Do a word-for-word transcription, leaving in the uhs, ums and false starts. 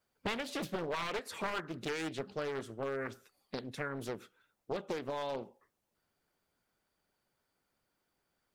Man, it's just been wild. It's hard to gauge a player's worth in terms of what they've all